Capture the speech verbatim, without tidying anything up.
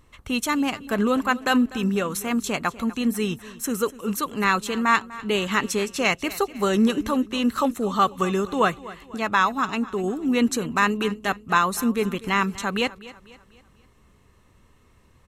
thì cha mẹ cần luôn quan tâm tìm hiểu xem trẻ đọc thông tin gì, sử dụng ứng dụng nào trên mạng để hạn chế trẻ tiếp xúc với những thông tin không phù hợp với lứa tuổi. Nhà báo Hoàng Anh Tú, nguyên trưởng ban biên tập báo Sinh viên Việt Nam cho biết.